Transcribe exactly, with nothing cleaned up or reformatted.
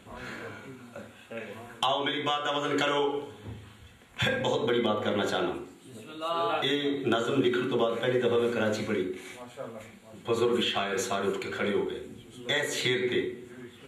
आओ मेरी बात का वजन करो। बहुत बड़ी बात करना चाहना, ये नज़म लिखने तो बाद पहली दफा मैं कराची पढ़ी, बुजुर्ग शायर सारे उठ के खड़े हो गए। ऐसे शेर थे